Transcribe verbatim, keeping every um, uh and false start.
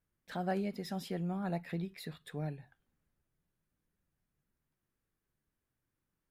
travaillait essentiellement à l'acrylique sur toile.